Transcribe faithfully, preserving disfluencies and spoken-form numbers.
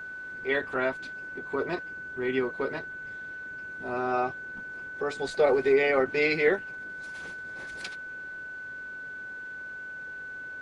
aircraft equipment, radio equipment. Uh, first we'll start with the A R B here.